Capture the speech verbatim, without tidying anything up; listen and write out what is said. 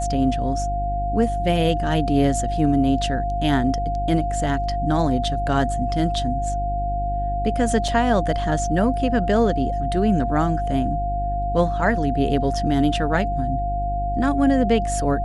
angels, with vague ideas of human nature and inexact knowledge of God's intentions. Because a child that has no capability of doing the wrong thing will hardly be able to manage a right one, not one of the big sort